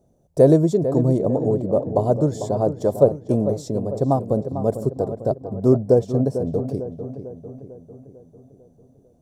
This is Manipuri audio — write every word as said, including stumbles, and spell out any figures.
ꯇꯦꯂꯤꯚꯤꯖꯟ ꯀꯨꯝꯍꯩ ꯑꯃ ꯑꯣꯏꯔꯤꯕ ꯕꯍꯥꯗꯨꯔ ꯁꯥꯍ ꯖꯐꯔ ꯏꯪ ꯂꯤꯁꯤꯡ ꯑꯃ ꯆꯃꯥꯄꯟ ꯃꯔꯐꯨ ꯇꯔꯨꯛꯇ ꯗꯨꯔꯗꯔꯁꯟꯗ ꯁꯟꯗꯣꯛꯈꯤ꯫